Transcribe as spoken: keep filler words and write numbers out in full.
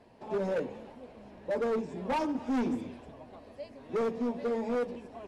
Ahead. But there is one thing that you can have